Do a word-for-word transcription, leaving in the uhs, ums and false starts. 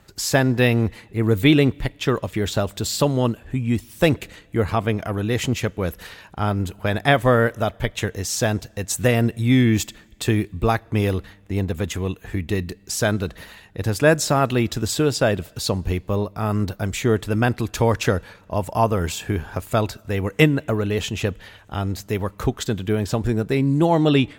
sending a revealing picture of yourself to someone who you think you're having a relationship with. And whenever that picture is sent, it's then used to blackmail the individual who did send it. It has led, sadly, to the suicide of some people, and I'm sure to the mental torture of others who have felt they were in a relationship and they were coaxed into doing something that they normally